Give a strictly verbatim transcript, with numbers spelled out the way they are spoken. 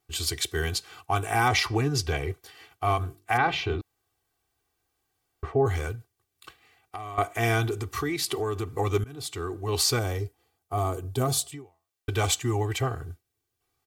religious experience. On Ash Wednesday, um, ashes on your forehead, uh, and the priest or the or the minister will say, uh, "Dust you are, to dust you will return."